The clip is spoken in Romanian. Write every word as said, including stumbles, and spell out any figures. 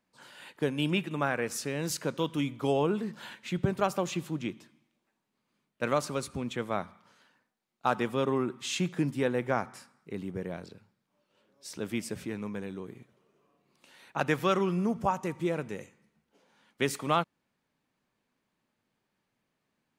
Că nimic nu mai are sens, că totul e gol și pentru asta au și fugit. Dar vreau să vă spun ceva. Adevărul și când e legat, eliberează. Slăvit să fie numele Lui. Adevărul nu poate pierde. Veți cunoaște